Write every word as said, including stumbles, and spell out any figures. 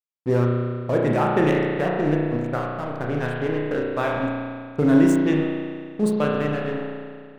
Wir haben heute gar keine Expertin mit am Start haben. Carina Stehlichter ist bei uns, Journalistin, Fußballtrainerin.